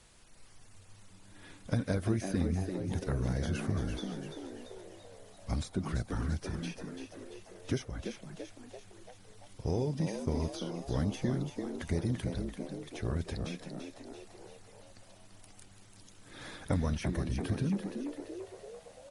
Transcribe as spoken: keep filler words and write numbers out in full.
And everything that arises from us wants to grab our attention. Just watch. All these thoughts want you to get into them, get your attention. And once you get into them,